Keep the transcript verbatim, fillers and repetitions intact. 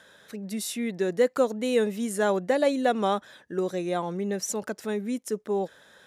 L'Afrique du Sud d'accorder un visa au Dalai Lama, lauréat en mille neuf cent quatre-vingt-huit pour